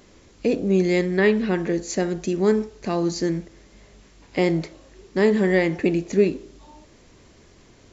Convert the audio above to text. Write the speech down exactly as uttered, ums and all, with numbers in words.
eight million nine hundred seventy one thousand and nine hundred and twenty three